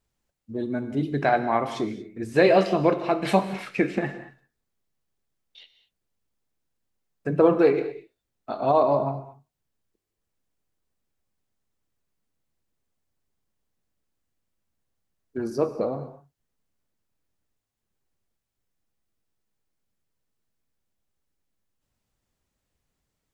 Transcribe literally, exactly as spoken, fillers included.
بالمنديل بتاع المعرفش ايه، ازاي اصلا برضه حد فكر في كده؟ انت برضه ايه؟ اه اه اه. بالظبط اه.